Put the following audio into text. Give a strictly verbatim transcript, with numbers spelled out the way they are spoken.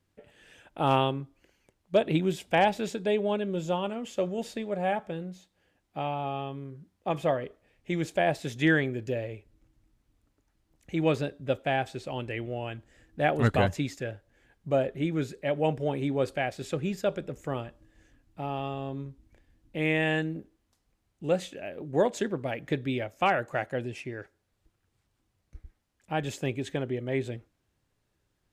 Um, but he was fastest at day one in Misano, so we'll see what happens. Um, I'm sorry, he was fastest during the day. He wasn't the fastest on day one. That was okay. Bautista. But he was, at one point, he was fastest. So he's up at the front. Um, and let's uh, World Superbike could be a firecracker this year. I just think it's going to be amazing.